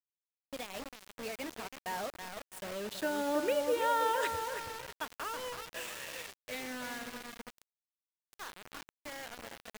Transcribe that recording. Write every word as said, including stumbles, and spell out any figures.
Today, we are going to talk about social media. And